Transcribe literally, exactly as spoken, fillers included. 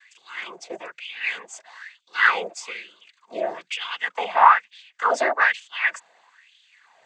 flying through their pants, lying to you, or a job that they had. Those are red flags.